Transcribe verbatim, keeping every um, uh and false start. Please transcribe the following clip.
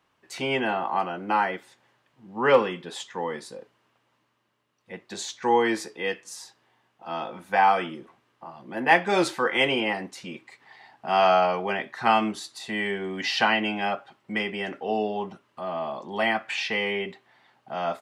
patina on a knife really destroys it. It destroys its uh, value. Um, and that goes for any antique. Uh, when it comes to shining up maybe an old uh, lampshade, uh,